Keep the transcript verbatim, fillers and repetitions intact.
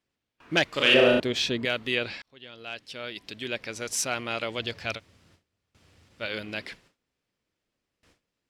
Mekkora jelentőséggel bír, hogyan látja itt a gyülekezet számára, vagy akár be önnek?